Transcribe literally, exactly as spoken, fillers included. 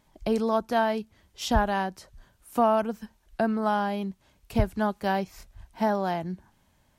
aelodau, siarad, ffordd, ymlaen, cefnogaeth, Helen.